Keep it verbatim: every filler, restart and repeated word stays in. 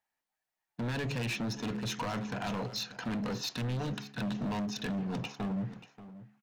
The medications that are prescribed for adults come in both stimulant and non-stimulant form.